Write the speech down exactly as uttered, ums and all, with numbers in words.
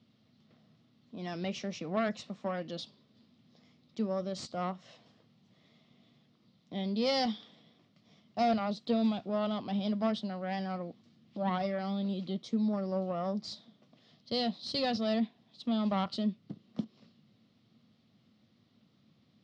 you know, make sure she works before I just do all this stuff. And yeah. Oh, and I was doing my welding out my handlebars and I ran out of wire. I only need to do two more low welds. So yeah, see you guys later. It's my unboxing.